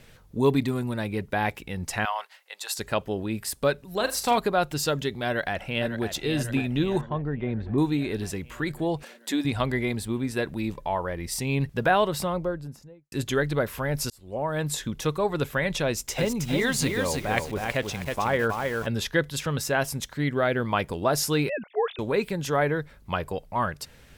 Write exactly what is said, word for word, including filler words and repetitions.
will be doing when I get back in town in just a couple of weeks. But let's talk about the subject matter at hand, which is the new Hunger Games movie. It is a prequel to the Hunger Games movies that we've already seen. The Ballad of Songbirds and Snakes is directed by Francis Lawrence, who took over the franchise ten, ten years, years ago, ago, back with back Catching, with Catching Fire. Fire. And the script is from Assassin's Creed writer Michael Leslie and Force Awakens writer Michael Arndt.